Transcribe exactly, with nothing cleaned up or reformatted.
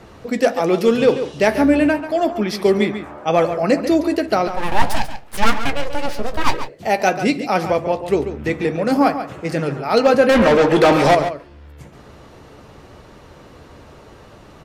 চৌকিতে আলো জ্বললেও দেখা মেলে না কোনো পুলিশ কর্মীর। আবার অনেক চৌকিতে টাল একাধিক আসবাবপত্র দেখলে মনে হয় এ যেন লালবাজারের নবগুদাম ঘর।